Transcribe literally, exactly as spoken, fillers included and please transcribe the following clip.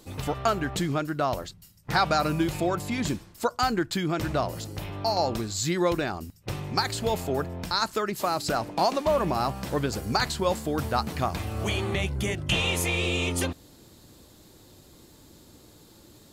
for under two hundred dollars. How about a new Ford Fusion for under two hundred dollars? All with zero down. Maxwell Ford, I thirty-five South on the Motor Mile, or visit maxwell ford dot com. We make it easy to